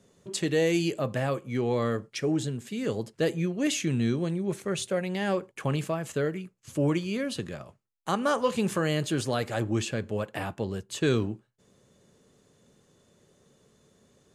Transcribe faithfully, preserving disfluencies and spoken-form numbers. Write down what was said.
today about your chosen field that you wish you knew when you were first starting out twenty-five, thirty, forty years ago? I'm not looking for answers like, I wish I bought Apple at two.